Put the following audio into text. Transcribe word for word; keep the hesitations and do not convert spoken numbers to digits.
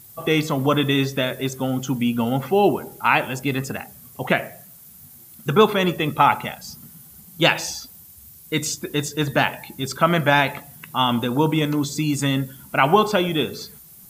updates on what it is that is going to be going forward. All right, let's get into that. Okay. The Built for Anything podcast. Yes, it's it's it's back. It's coming back. Um, there will be a new season, but I will tell you this.